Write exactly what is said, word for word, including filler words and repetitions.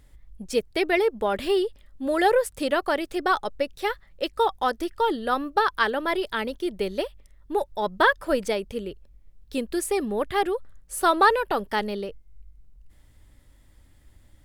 ଯେତେବେଳେ ବଢ଼େଇ ମୂଳରୁ ସ୍ଥିର କରିଥିବା ଅପେକ୍ଷା ଏକ ଅଧିକ ଲମ୍ବା ଆଲମାରୀ ଆଣିକି ଦେଲେ, ମୁଁ ଅବାକ୍ ହୋଇଯାଇଥିଲି, କିନ୍ତୁ ସେ ମୋଠାରୁ ସମାନ ଟଙ୍କା ନେଲେ।